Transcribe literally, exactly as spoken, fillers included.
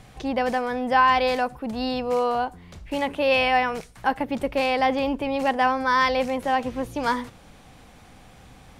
Gli davo da mangiare, lo accudivo, fino a che ho capito che la gente mi guardava male, pensava che fossi matta.